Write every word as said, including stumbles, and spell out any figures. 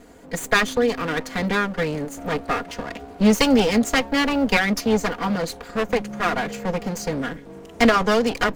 especially on our tender greens like bok choy. Using the insect netting guarantees an almost perfect product for the consumer. And although the